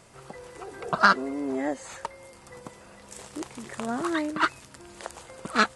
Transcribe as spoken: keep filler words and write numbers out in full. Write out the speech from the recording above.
Yes. You can climb.